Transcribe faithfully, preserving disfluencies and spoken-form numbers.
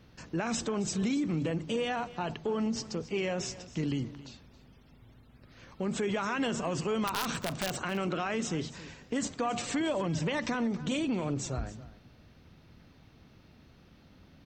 Lasst uns lieben, denn er hat uns zuerst geliebt. Und für Johannes aus Römer acht, ab Vers einunddreißig, ist Gott für uns. Wer kann gegen uns sein?